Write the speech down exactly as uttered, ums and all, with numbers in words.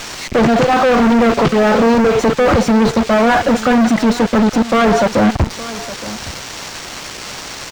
Esaterako eguneroko beharrei lotzeko ezinbestekoa da euskal instituzio politikoa izatea.